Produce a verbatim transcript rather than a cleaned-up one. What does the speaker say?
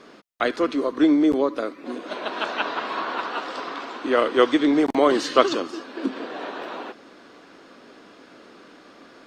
I thought you were bringing me water. You're, you're giving me more instructions.